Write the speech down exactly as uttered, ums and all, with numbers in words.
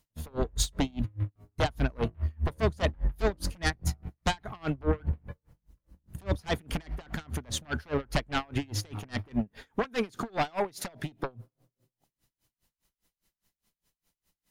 full speed, definitely. The folks at Phillips Connect back on board. Phillips Connect dot com for the smart trailer technology to stay connected. And one thing is cool, I always tell people,